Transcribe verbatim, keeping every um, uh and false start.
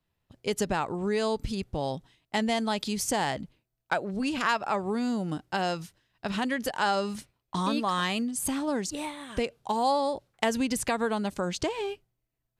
It's about real people. And then, like you said, we have a room of of hundreds of online sellers. Yeah. They all, as we discovered on the first day,